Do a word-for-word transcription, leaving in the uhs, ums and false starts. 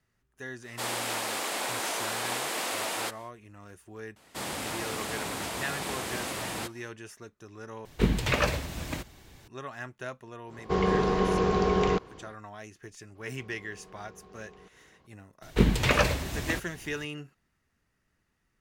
there's any concern at all. You know, if would be a little bit of a mechanical adjustment. Julio just looked a little, little amped up, a little maybe nervous, which I don't know why he's pitched in way bigger spots, but you know, it's a different feeling